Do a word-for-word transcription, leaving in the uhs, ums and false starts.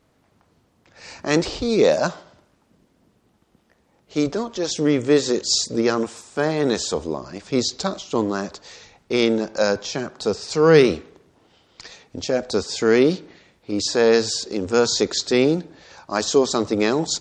And here, he not just revisits the unfairness of life, he's touched on that in uh, chapter three. In chapter three, he says in verse sixteen, I saw something else.